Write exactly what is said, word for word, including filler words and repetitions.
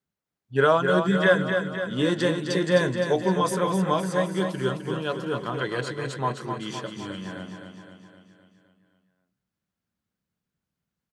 Kiranı ödeyeceksin, yiyeceksin, içeceksin, okul masrafın var, sen götürüyorsun, bunu yatırıyorsun kanka. Gerçekten hiç mantıklı bir iş yapmıyorsun yani.